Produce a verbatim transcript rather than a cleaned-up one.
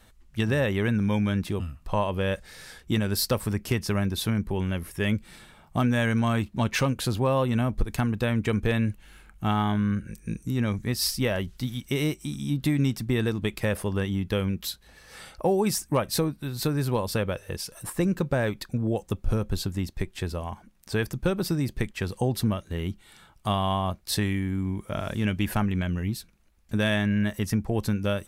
you're there, you're in the moment, you're mm. part of it. You know, the stuff with the kids around the swimming pool and everything. I'm there in my, my trunks as well, you know, put the camera down, jump in. Um, you know, it's, yeah, it, it, you do need to be a little bit careful that you don't always, right, so so this is what I'll say about this. Think about what the purpose of these pictures are. So if the purpose of these pictures ultimately are to, uh, you know, be family memories, then it's important that